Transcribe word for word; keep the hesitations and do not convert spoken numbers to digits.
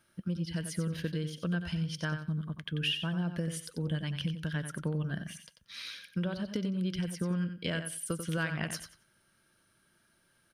Meditation für dich, unabhängig davon, ob du schwanger bist oder dein Kind bereits geboren ist. Und dort habt ihr die Meditation jetzt sozusagen als